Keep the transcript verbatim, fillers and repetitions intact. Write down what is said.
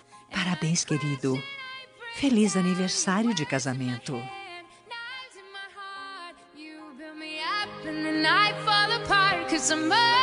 Parabéns, querido. Feliz aniversário de casamento.